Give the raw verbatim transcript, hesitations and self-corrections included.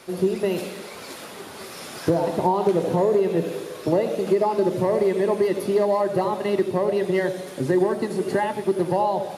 Teammate back onto the podium. If Blake can get onto the podium, it'll be a T O R dominated podium here as they work in some traffic with the ball.